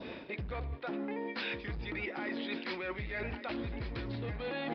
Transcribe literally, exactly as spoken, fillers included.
Helicopter, you see the eyes dripping where we enter. So baby,